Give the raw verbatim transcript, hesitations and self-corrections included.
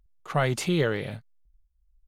criteria.